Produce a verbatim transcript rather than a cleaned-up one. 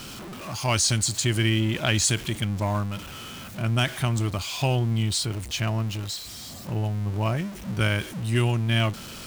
a high sensitivity aseptic environment. And that comes with a whole new set of challenges along the way that you're now